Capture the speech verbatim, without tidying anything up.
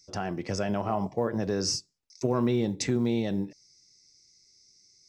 time because I know how important it is for me and to me. And